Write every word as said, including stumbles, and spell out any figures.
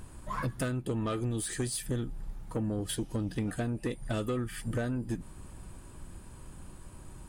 Tanto Magnus Hirschfeld como su contrincante Adolf Brand